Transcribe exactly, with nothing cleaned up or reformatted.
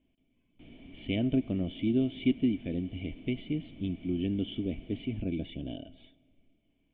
Se han reconocido siete diferentes especies, incluyendo subespecies relacionadas.